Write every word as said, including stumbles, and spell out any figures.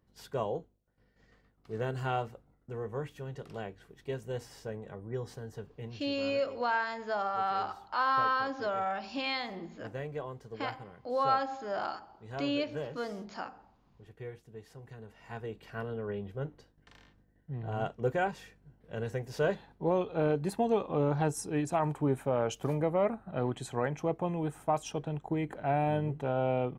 skull. We then have the reverse jointed legs, which gives this thing a real sense of inhumanity. He was the other hands. We then get on to the weapon arm. Was so we have different. This, which appears to be some kind of heavy cannon arrangement. Mm-hmm. uh, Lukasz, anything to say? Well, uh, this model uh, has is armed with uh, Sturmgewehr, uh, which is a range weapon with fast shot and quick, and uh,